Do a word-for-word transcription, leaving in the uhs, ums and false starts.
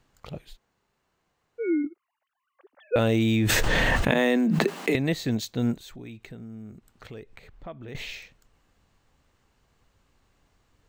Close. Save, and in this instance we can click publish.